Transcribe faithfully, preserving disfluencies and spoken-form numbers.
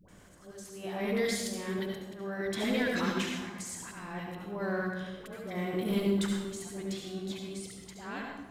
Honestly, I understand there were ten-year contracts uh, that were written in twenty seventeen. Can you speak to that?